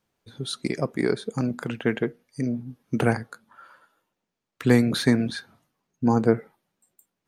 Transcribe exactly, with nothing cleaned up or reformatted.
Yasuski appears uncredited in "Drag", playing Sim's mother.